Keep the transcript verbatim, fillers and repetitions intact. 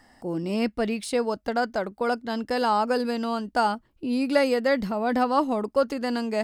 ಕೊನೇ ಪರೀಕ್ಷೆ ಒತ್ತಡ ತಡ್ಕೊಳಕ್ ನನ್ಕೈಲ್ ಆಗಲ್ವೇನೋ ಅಂತ ಈಗ್ಲೇ ಎದೆ ಢವಢವ ಹೊಡ್ಕೋತಿದೆ ನಂಗೆ.